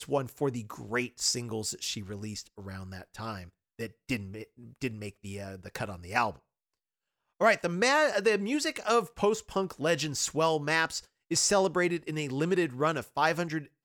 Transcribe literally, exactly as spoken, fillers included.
one for the great singles that she released around that time that didn't didn't make the uh, the cut on the album. All right, the man, the music of post-punk legend Swell Maps is celebrated in a limited run of five hundred